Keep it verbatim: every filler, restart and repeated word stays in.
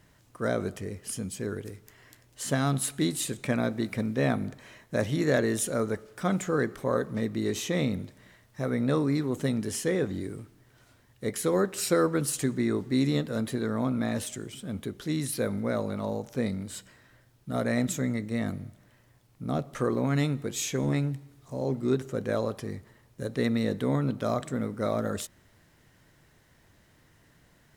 gravity, sincerity. Sound speech that cannot be condemned, that he that is of the contrary part may be ashamed, having no evil thing to say of you. Exhort servants to be obedient unto their own masters, and to please them well in all things, not answering again, not purloining, but showing all good fidelity, that they may adorn the doctrine of God our